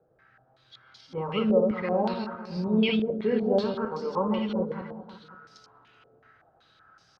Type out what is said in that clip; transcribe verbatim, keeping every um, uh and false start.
Les remonteurs mirent deux heures pour les remettre en place.